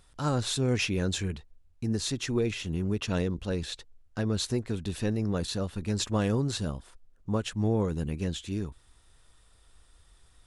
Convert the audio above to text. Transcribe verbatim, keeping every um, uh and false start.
"Ah, sir," she answered, "in the situation in which I am placed, I must think of defending myself against my own self, much more than against you."